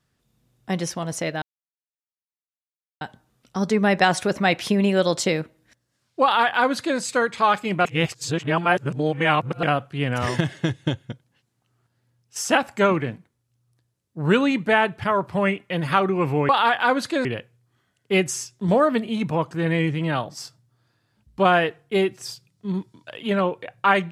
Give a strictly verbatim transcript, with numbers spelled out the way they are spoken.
I just want to say that. I'll do my best with my puny little two. Well, I, I was going to start talking about, you know. Seth Godin. Really bad PowerPoint and how to avoid. Well, I, I was going to read it. It's more of an ebook than anything else. But it's, you know, I